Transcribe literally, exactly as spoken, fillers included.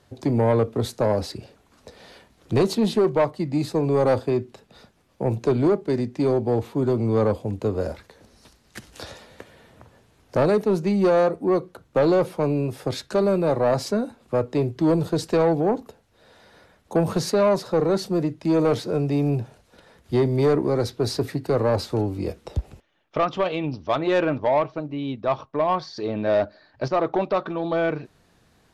optimale prestasie. Net soos jou bakkie diesel nodig het om te loop, het die teelbalvoeding nodig om te werk. Dan het ons die jaar ook bulle van verskillende rasse wat tentoongestel word. Kom gesels gerus met die teelers indien jy meer oor 'n spesifieke ras wil weet. François, en wanneer en waar vind die dag plaas en uh, is daar 'n kontaknommer?